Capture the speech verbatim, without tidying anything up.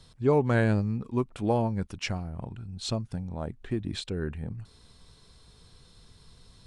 The old man looked long at the child, and something like pity stirred him.